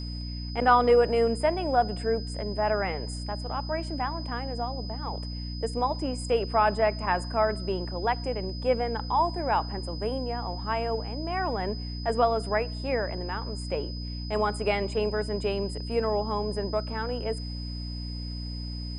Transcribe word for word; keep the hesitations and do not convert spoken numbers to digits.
And all new at noon, sending love to troops and veterans. That's what Operation Valentine is all about. This multi-state project has cards being collected and given all throughout Pennsylvania, Ohio, and Maryland, as well as right here in the Mountain State. And once again, Chambers and James Funeral Homes in Brooke County is